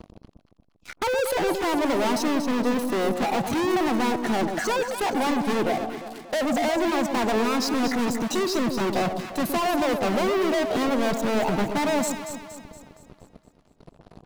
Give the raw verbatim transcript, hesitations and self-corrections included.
I recently traveled to Washington, D C to attend an event called Concert One Hundred. It was organized by the National Constitution Center to celebrate the one hundredth anniversary of the federal